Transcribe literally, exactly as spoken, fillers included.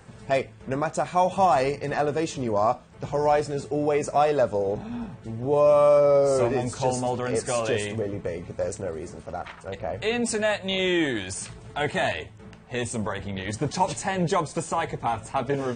Hey, no matter how high in elevation you are, the horizon is always eye level. Whoa. Someone call Mulder and Scully. It's just really big. There's no reason for that. Okay. Internet news. Okay, here's some breaking news. The top ten jobs for psychopaths have been revealed.